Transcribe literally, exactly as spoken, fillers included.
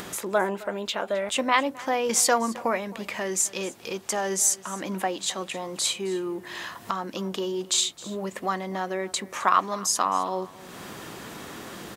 to learn from each other. Dramatic play is so important because it, it does um, invite children to um, engage with one another, to problem solve,